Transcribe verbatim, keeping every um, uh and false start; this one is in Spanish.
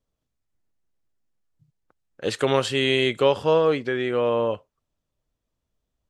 Es como si cojo y te digo,